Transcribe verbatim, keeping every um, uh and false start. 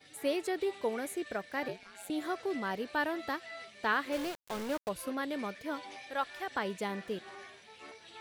ସେ ଯଦି କୌଣସି ପ୍ରକାରେ ସିଂହକୁ ମାରିପାରନ୍ତା, ତା ହେଲେ ଅନ୍ୟ ପଶୁମାନେ ମଧ୍ୟ ରକ୍ଷା ପାଇଯାନ୍ତେ ।